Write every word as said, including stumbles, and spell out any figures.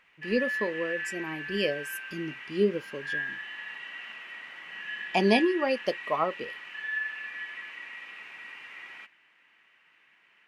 beautiful words and ideas in the beautiful journal. And then you write the garbage.